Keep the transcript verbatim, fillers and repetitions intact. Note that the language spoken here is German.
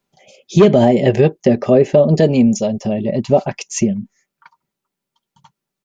Hierbei erwirbt der Käufer Unternehmensanteile, etwa Aktien.